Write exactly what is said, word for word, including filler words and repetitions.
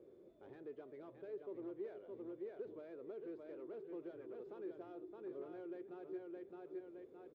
A handy jumping off place for the Riviera. For the Riviera. This way, the motorists get a restful journey to the sunny south, for a no late night, no late night, no late night.